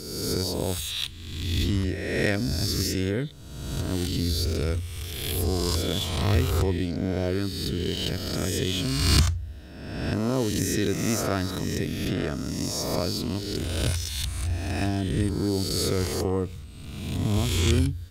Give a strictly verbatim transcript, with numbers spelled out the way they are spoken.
of E M here. I will use the high coding variant to the capitalization. And now we can see that these lines contain P M and these files do not do that. And we want to search for mushroom.